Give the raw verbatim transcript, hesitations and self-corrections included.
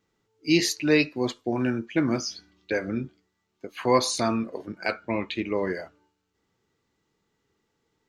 Eastlake was born in Plymouth, Devon, the fourth son of an Admiralty lawyer.